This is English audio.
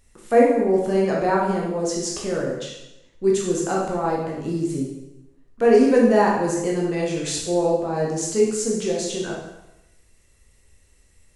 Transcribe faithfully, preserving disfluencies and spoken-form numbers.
favorable thing about him was his carriage, which was upright and easy. But even that was in a measure spoiled by a distinct suggestion of